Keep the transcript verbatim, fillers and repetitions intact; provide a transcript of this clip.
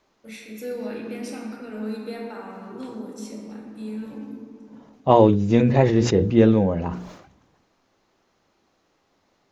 不是，所以我一边上课，然后一边把论文写完，毕业论文。哦，已经开始写毕业论文了。